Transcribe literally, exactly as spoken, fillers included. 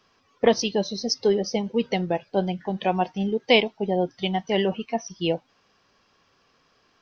Prosiguió sus estudios en Wittenberg, donde encontró a Martín Lutero, cuya doctrina teológica siguió.